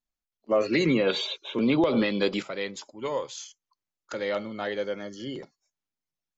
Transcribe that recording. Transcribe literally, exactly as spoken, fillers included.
Les línies són igualment de diferents colors, creant un aire d'energia.